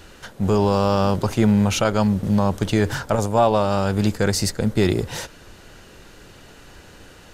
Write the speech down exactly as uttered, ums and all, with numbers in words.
было плохим шагом на пути развала Великой Российской империи.